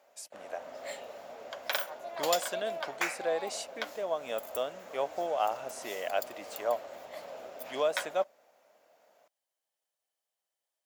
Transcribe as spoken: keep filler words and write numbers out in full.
요아스는 북이스라엘의 십일 대 왕이었던 여호아하스의 아들이지요. 요아스가